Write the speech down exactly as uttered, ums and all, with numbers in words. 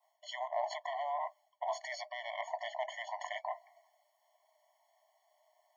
anzugehören, muss diese Bilder öffentlich mit Füßen treten.